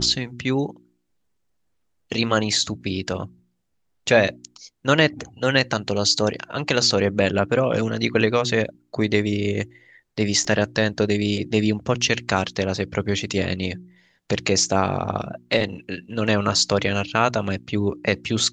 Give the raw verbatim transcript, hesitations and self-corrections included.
passo in più rimani stupito. Cioè, non è, non è tanto la storia, anche la storia è bella, però è una di quelle cose a cui devi, devi stare attento, devi, devi un po' cercartela se proprio ci tieni, perché sta, è- non è una storia narrata, ma è più, è più